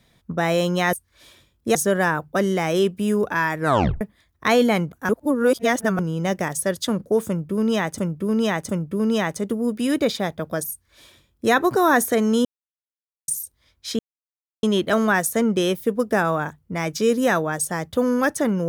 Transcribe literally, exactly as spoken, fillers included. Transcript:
bayan ya zura ƙwallaye biyu a ragar Ireland a rukunin rukuni na gasar cin kofin duniya ta duniya ta dubu biyu da sha takwas. Ya buga wasanni shi ne ɗan wasan da ya fi bugawa Najeriya wasa tun watan Nuwamba.